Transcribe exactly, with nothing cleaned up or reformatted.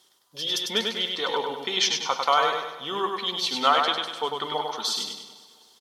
Sie ist Mitglied der europäischen Partei Europeans United for Democracy.